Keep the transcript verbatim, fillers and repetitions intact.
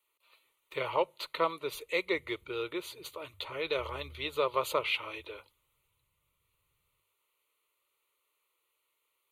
Der Hauptkamm des Eggegebirges ist ein Teil der Rhein-Weser-Wasserscheide.